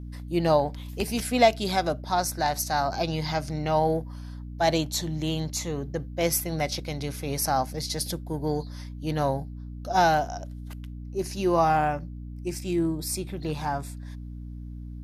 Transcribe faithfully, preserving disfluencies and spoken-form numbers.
You know, if you feel like you have a past lifestyle and you have nobody to lean to, the best thing that you can do for yourself is just to Google, you know, uh, if you are, if you secretly have